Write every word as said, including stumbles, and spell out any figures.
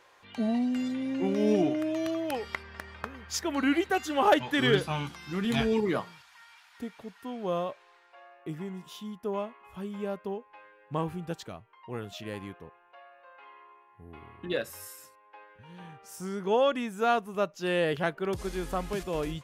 おお。しかもルリたちも入ってる。ルリもおるやん。ってことは エフエム ヒートはファイヤーとマウフィンたちか。俺の知り合いで言うと。イエス。すごいリザードたちひゃくろくじゅうさんポイント、い